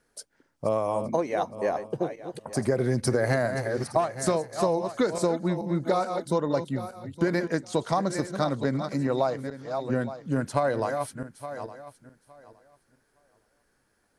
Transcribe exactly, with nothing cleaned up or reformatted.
Um, oh yeah, yeah. Uh, to get it into their hands. All right, so so good. So we've we've got sort of like you've been in it. So comics have kind of been in your life, your your entire life.